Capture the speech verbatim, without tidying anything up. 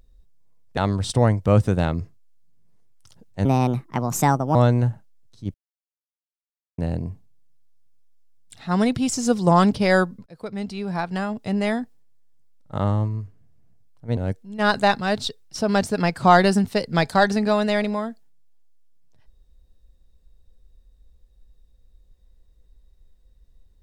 I'm restoring both of them. And then I will sell the one. one keep. And then. How many pieces of lawn care equipment do you have now in there? Um, I mean, like. Not that much. So much that my car doesn't fit. My car doesn't go in there anymore.